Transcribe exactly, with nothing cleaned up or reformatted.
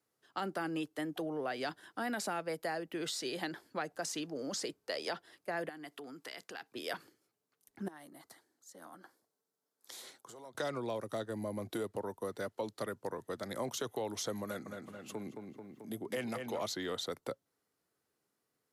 antaa niiden tulla ja aina saa vetäytyä siihen vaikka sivuun sitten ja käydä ne tunteet läpi ja näin, että se on. Kun sulla on käynyt, Laura, kaiken maailman työporukoita ja polttariporukoita, niin onko joku ollut semmoinen sun, sun, sun niin kuin ennakkoasioissa, että